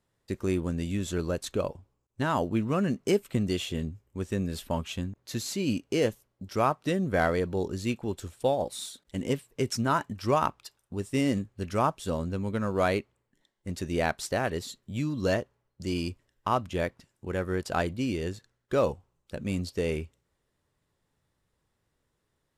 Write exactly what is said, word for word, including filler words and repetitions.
basically when the user lets go. Now we run an if condition within this function to see if dropped in variable is equal to false. And if it's not dropped within the drop zone, then we're going to write into the app status, you let the object, whatever its I D is, go. That means they